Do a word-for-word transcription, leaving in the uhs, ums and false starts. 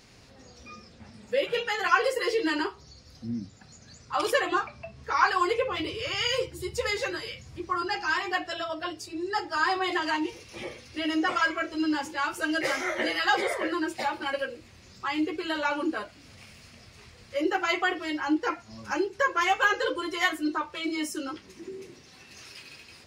Vehicle మీద రాళ్ళు విసిరేసిండు. అవసరమా? కాలు వణికిపోయింది. ఏ సిచ్యువేషన్ ఇప్పుడున్న కార్యకర్తల్లో ఒకళ్ళు చిన్న గాయమైనా కానీ నేను ఎంత బాధపడుతున్నాను. నా స్టాఫ్ సంగతి నేను ఎలా చూసుకున్నాను? నా స్టాఫ్ని అడగండి. మా ఇంటి పిల్లల్లాగా ఉంటారు. ఎంత భయపడిపోయింది. అంత అంత భయభ్రాంతులకు గురి చేయాల్సిన తప్పేం చేస్తున్నాం?